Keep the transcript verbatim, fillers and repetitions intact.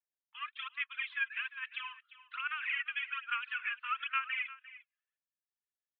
और चौथी position SHO थाना ए डिवीजन राजा एहसान अल्लाह ने।